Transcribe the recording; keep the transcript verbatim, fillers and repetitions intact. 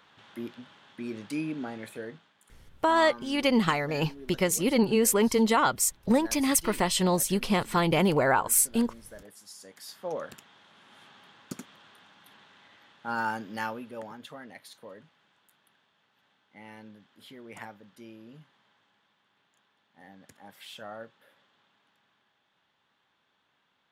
B, B to D, minor third. But um, you didn't hire me because you didn't use LinkedIn Jobs. LinkedIn has professionals you can't find anywhere else. So that means that it's a six four. Uh, now we go on to our next chord. And here we have a D, and F sharp,